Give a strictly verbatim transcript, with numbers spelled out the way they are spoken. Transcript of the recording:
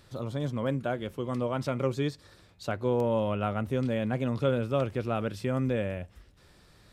a los años noventa, que fue cuando Guns N' Roses sacó la canción de Knocking on Heaven's Door, que es la versión de